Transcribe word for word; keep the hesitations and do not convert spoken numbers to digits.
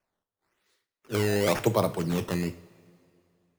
Ε, αυτό παραπονιότανε.